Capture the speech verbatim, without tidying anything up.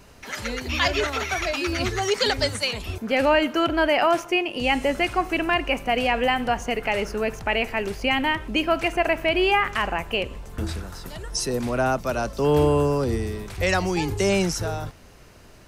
Ay, discúlpame, lo dije, lo pensé. Llegó el turno de Austin y antes de confirmar que estaría hablando acerca de su expareja Luciana, dijo que se refería a Raquel. No será así. Se demoraba para todo, eh, era muy intensa.